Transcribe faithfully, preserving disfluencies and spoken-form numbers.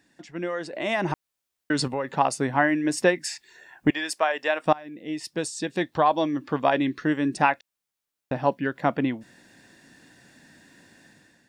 entrepreneurs and hires avoid costly hiring mistakes. We do this by identifying a specific problem and providing proven tactics to help your company.